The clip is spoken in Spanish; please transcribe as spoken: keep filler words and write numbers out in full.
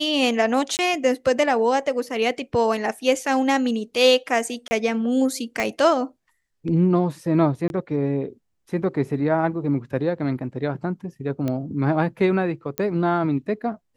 Y en la noche, después de la boda, ¿te gustaría tipo en la fiesta una miniteca, así que haya música y todo? No sé, no, siento que, siento que sería algo que me gustaría, que me encantaría bastante. Sería como, más más que una discoteca, una miniteca,